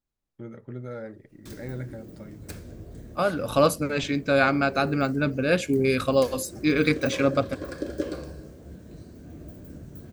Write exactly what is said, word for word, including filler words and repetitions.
كل ده كل ده يعني من أين لك هذا طيب؟ اه لا، خلاص ماشي، انت يا عم هتعدي من عندنا ببلاش وخلاص، الغي التاشيرات بقى بتاعتك.